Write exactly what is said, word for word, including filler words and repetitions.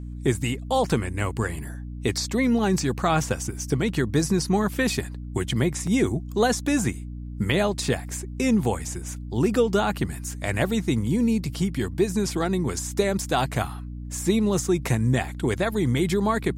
is the ultimate no-brainer. It streamlines your processes to make your business more efficient, which makes you less busy. Mail checks, invoices, legal documents, and everything you need to keep your business running with Stamps dot com. Seamlessly connect with every major marketplace